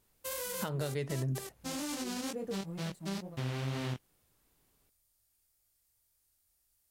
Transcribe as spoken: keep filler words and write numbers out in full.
안 가게 되는데. 그래도 거의 정보가